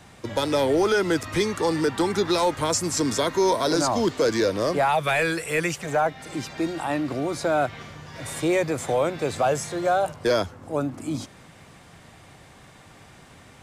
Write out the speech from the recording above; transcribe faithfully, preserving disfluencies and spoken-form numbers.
Banderole mit Pink und mit Dunkelblau passend zum Sakko, alles genau. Gut bei dir, ne? Ja, weil ehrlich gesagt, ich bin ein großer Pferdefreund, das weißt du ja. Ja. Und ich